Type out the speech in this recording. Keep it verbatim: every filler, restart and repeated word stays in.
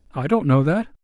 I don't know that.